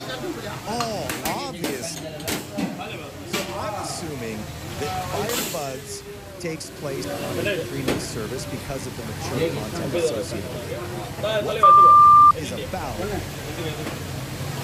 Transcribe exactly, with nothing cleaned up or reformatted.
Oh, obvious. So I'm assuming that Firebuds takes place on a streaming service because of the mature content associated with it. What is about